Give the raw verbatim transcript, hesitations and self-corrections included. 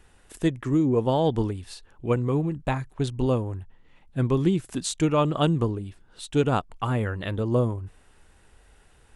It grew of all beliefs, one moment back was blown, and belief that stood on unbelief stood up iron and alone.